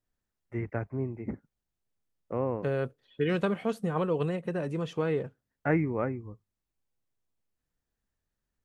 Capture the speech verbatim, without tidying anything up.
دي بتاعت مين دي؟ اه. آه، شيرين وتامر حسني عملوا اغنيه كده قديمه شويه. ايوه ايوه.